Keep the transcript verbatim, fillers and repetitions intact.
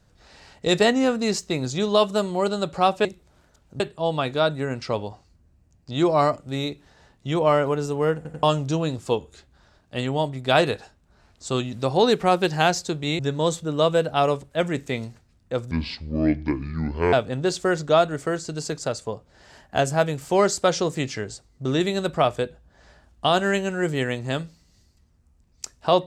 If any of these things, you love them more than the Prophet, oh my God, you're in trouble. You are the, you are, what is the word? Wrongdoing folk. And you won't be guided. So you, the Holy Prophet has to be the most beloved out of everything of this world that you have. In this verse, God refers to the successful as having four special features: believing in the Prophet, honoring and revering him, helping